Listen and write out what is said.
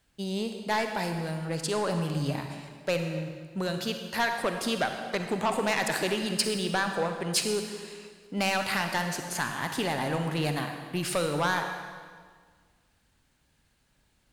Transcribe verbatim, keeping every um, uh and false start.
นี้ได้ไปเมืองเรจิโอเอมิเลียเป็นเมืองที่ถ้าคนที่แบบเป็นคุณพ่อคุณแม่อาจจะเคยได้ยินชื่อนี้บ้างเพราะว่าเป็นชื่อแนวทางการศึกษาที่หลายๆโรงเรียนอะรีเฟอร์ว่า